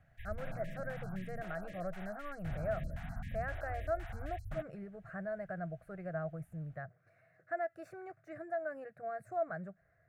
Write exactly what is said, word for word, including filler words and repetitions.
아무리 대처를 해도 문제는 많이 벌어지는 상황인데요. 대학가에선 등록금 일부 반환에 관한 목소리가 나오고 있습니다. 한 학기 십육 주 현장 강의를 통한 수업 만족